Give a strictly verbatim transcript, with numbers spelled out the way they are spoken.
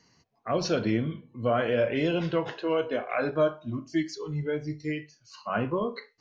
Außerdem war er Ehrendoktor der Albert-Ludwigs-Universität Freiburg.